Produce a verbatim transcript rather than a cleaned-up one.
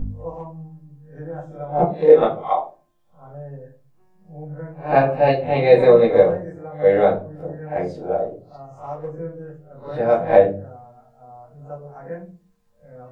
他他应该是用那个微软拍出来的，所以他拍。